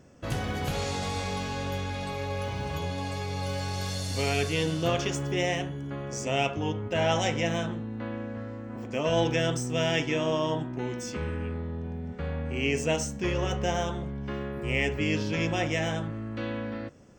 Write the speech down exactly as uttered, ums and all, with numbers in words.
В одиночестве заплутала я в долгом своем пути и застыла там недвижимая